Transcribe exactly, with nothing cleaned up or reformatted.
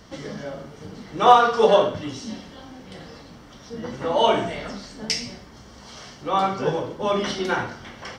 No alcohol, please. No olive. No alcohol. Original.